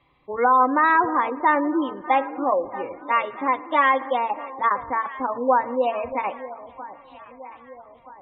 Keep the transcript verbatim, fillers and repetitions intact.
胡羅貓喺新田的桃園第七街嘅垃圾桶搵嘢食。